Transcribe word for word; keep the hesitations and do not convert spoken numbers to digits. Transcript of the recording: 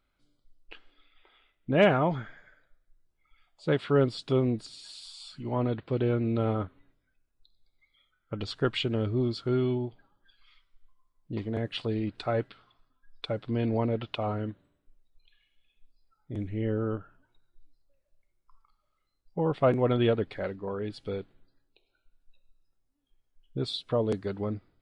Now, say for instance, you wanted to put in uh, a description of who's who. You can actually type type them in one at a time in here, or find one of the other categories, but this is probably a good one.